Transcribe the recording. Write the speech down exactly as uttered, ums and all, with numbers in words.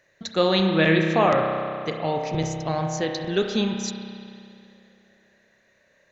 "Not going very far," the alchemist answered, looking